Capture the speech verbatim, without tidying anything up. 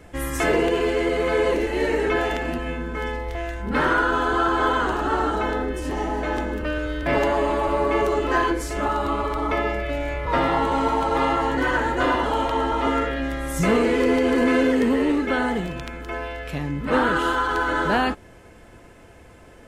Nobody can push back.